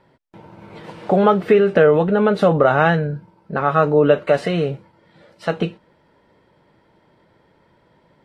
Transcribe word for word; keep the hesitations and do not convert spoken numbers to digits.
Kung mag-filter, wag naman sobrahan. Nakakagulat kasi. Sa TikTok,